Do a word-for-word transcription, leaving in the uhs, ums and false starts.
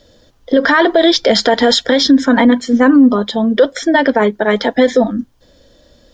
Lokale Berichterstatter sprechen von einer Zusammenrottung dutzender gewaltbereiter Personen.